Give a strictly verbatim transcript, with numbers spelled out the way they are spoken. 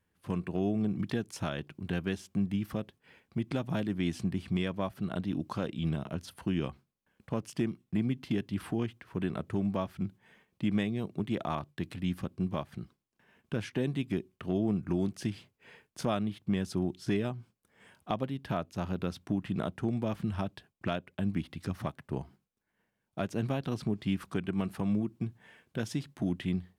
von Drohungen mit der Zeit und der Westen liefert mittlerweile wesentlich mehr Waffen an die Ukraine als früher. Trotzdem limitiert die Furcht vor den Atomwaffen die Menge und die Art der gelieferten Waffen. Das ständige Drohen lohnt sich zwar nicht mehr so sehr, aber die Tatsache, dass Putin Atomwaffen hat, bleibt ein wichtiger Faktor. Als ein weiteres Motiv könnte man vermuten, dass sich Putin